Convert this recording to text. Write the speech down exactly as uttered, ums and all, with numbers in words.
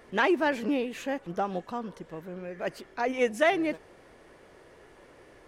Najważniejsze w domu kąty powymywać, a jedzenie